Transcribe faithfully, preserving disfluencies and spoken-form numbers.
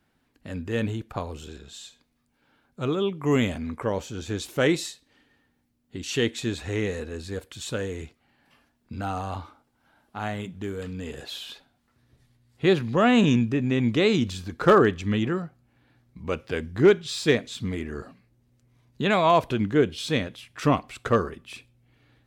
And then he pauses. A little grin crosses his face. He shakes his head as if to say, "Nah, I ain't doing this." His brain didn't engage the courage meter, but the good sense meter. You know, often good sense trumps courage.